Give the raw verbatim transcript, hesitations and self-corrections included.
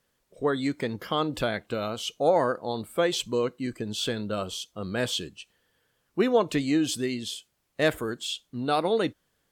where you can contact us, or on Facebook you can send us a message. We want to use these efforts not only